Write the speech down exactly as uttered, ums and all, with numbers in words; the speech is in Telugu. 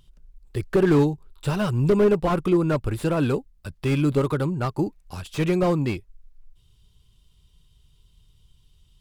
దగ్గరలో చాలా అందమైన పార్కులు ఉన్న పరిసరాల్లో అద్దె ఇల్లు దొరకడం నాకు ఆశ్చర్యంగా ఉంది.